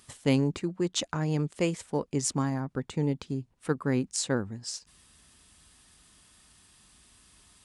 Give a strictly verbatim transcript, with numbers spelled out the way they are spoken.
thing to which I am faithful is my opportunity for great service.